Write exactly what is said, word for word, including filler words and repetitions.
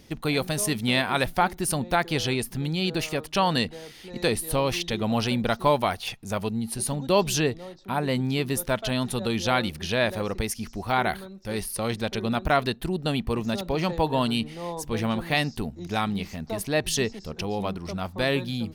szybko i ofensywnie, ale fakty są takie, że jest mniej doświadczony i to jest coś, czego może im brakować. Zawodnicy są dobrzy, ale niewystarczająco dojrzali w grze w europejskich pucharach. To jest coś, dlaczego naprawdę trudno mi porównać poziom Pogoni z poziomem Chentu. Dla mnie Chent jest lepszy, to czołowa drużyna w Belgii,